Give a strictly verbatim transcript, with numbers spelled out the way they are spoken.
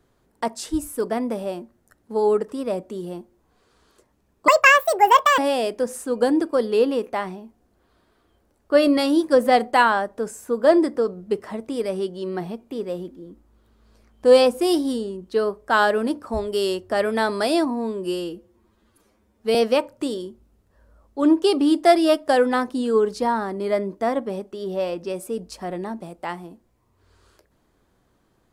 अच्छी सुगंध है, वो उड़ती रहती है। कोई पास से गुजरता है तो सुगंध को ले लेता है, कोई नहीं गुजरता तो सुगंध तो बिखरती रहेगी, महकती रहेगी। तो ऐसे ही जो कारुणिक होंगे, करुणामय होंगे, वे व्यक्ति, उनके भीतर यह करुणा की ऊर्जा निरंतर बहती है, जैसे झरना बहता है।